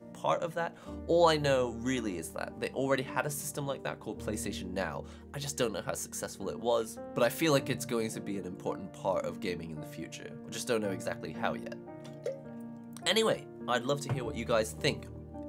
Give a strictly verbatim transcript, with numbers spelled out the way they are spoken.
part of that. All I know really is that they already had a system like that called PlayStation Now. I just don't know how successful it was, but I feel like it's going to be an important part of gaming in the future. I just don't know exactly how yet. Anyway, I'd love to hear what you guys think.